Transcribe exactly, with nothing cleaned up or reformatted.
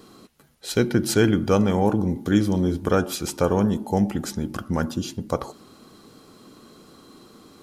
С этой целью данный орган призван избрать всесторонний, комплексный и прагматичный подход.